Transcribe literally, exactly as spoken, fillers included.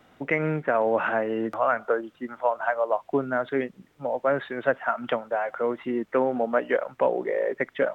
普京就係可能對戰況太過樂觀啦，雖然俄軍損失慘重，但係佢好似都冇乜讓步嘅跡象。